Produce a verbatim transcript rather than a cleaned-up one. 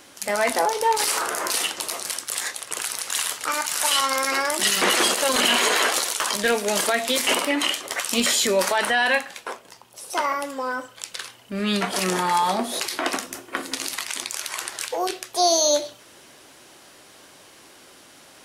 Давай, давай, давай. Что у нас в другом пакетике? Еще подарок. Сама. Микки Маус. Ух ты.